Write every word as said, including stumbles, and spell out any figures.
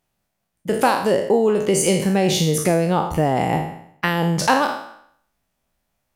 the fact that all of this information is going up there, and, and I,